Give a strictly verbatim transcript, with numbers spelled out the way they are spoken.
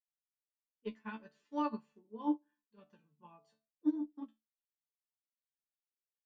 Ik ha it foargefoel dat der wat ûnontkommen is.